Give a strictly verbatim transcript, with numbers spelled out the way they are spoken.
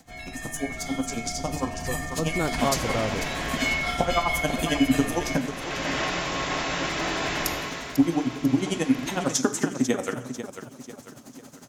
Let's not talk about it. Quite often in devotion, we would read and have a scripture together. together, together, together.